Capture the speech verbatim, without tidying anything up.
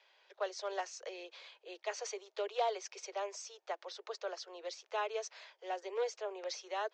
cuáles son las eh, eh, casas editoriales que se dan cita, por supuesto las universitarias, las de nuestra universidad,